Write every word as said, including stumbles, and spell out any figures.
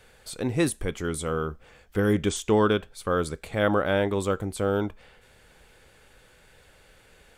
And his pictures are very distorted as far as the camera angles are concerned.